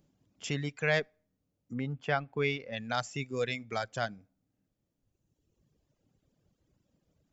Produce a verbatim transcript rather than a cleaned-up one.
Chili Crab, Min Chiang Kueh and Nasi Goreng Belacan